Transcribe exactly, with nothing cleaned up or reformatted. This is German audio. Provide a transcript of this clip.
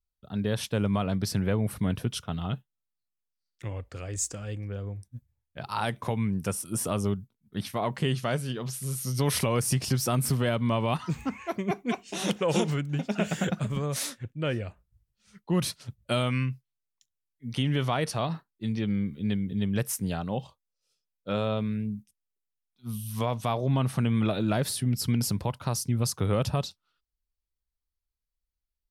an der Stelle mal ein bisschen Werbung für meinen Twitch-Kanal. Oh, dreiste Eigenwerbung. Ja, komm, das ist also, ich war, okay, ich weiß nicht, ob es so schlau ist, die Clips anzuwerben, aber ich glaube nicht. Aber, naja. Gut, ähm, gehen wir weiter in dem, in dem, in dem letzten Jahr noch. Ähm, wa- warum man von dem Livestream zumindest im Podcast nie was gehört hat.